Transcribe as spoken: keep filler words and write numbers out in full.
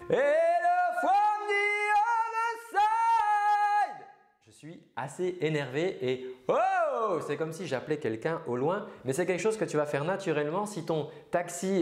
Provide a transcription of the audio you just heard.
Et le from the other side. Je suis assez énervé et oh, c'est comme si j'appelais quelqu'un au loin, mais c'est quelque chose que tu vas faire naturellement si ton taxi